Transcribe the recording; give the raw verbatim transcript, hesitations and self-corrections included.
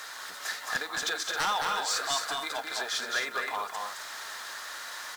And it was just hours after the opposition Labour Party